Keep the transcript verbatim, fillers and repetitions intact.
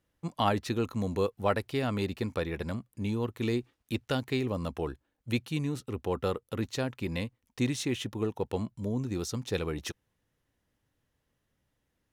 ആഴ്ചകൾക്ക് മുമ്പ് വടക്കേ അമേരിക്കൻ പര്യടനം ന്യൂയോർക്കിലെ ഇത്താക്കയിൽ വന്നപ്പോൾ വിക്കിന്യൂസ് റിപ്പോർട്ടർ റിച്ചാർഡ് കിന്നെ തിരുശേഷിപ്പുകൾക്കൊപ്പം മൂന്ന് ദിവസം ചെലവഴിച്ചു.